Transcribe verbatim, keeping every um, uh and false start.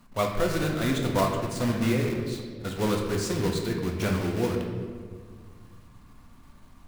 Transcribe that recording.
While president, I used to box with some of the aides, as well as play single stick with General Wood.